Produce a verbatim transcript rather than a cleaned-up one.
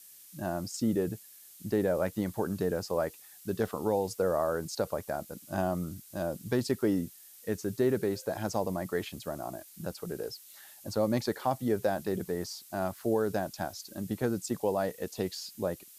um, seeded data, like the important data. So like the different roles there are and stuff like that. But um, uh, basically, it's a database that has all the migrations run on it. That's what it is. And so it makes a copy of that database uh, for that test. And because it's SQLite, it takes like